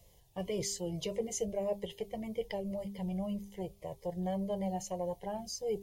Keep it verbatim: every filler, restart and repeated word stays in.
Adesso il giovane sembrava perfettamente calmo e camminò in fretta, tornando nella sala da pranzo e